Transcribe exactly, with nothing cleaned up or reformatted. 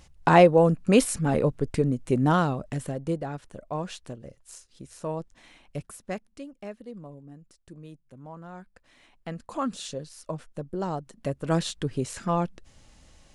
I won't miss my opportunity now, as I did after Austerlitz, he thought, expecting every moment to meet the monarch and conscious of the blood that rushed to his heart